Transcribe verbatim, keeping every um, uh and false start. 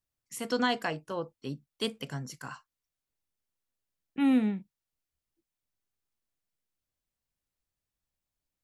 瀬戸内海通って行ってって感じか。うん。